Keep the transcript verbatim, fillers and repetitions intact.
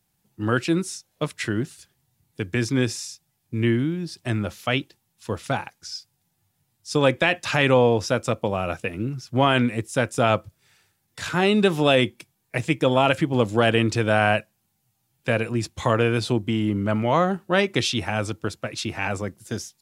Merchants of Truth, the business news, and the fight for facts. So like that title sets up a lot of things. One, it sets up kind of like, I think a lot of people have read into that, that at least part of this will be memoir, right? Because she has a perspective, she has like this